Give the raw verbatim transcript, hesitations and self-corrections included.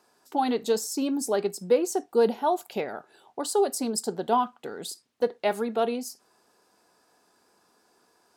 point, it just seems like it's basic good health care, or so it seems to the doctors, that everybody's